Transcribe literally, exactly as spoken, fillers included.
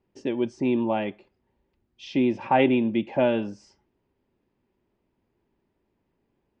it would seem like she's hiding because